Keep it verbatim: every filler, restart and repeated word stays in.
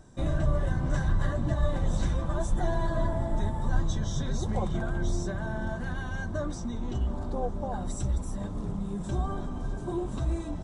Кто упал?